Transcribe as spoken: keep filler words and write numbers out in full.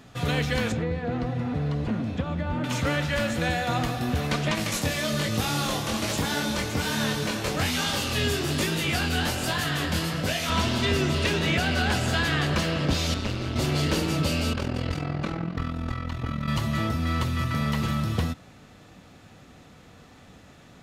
Pleasures here, dug-out treasures there. I can still recall the time we cried. Bring on news to the other side. Bring on news to the other side.